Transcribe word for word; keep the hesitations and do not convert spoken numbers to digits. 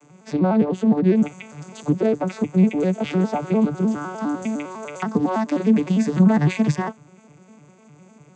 Scenario sumodin. Skutek pak stupni ujet až šedesát kilometrů. Akumulátor vybitý zhruba na šedesát.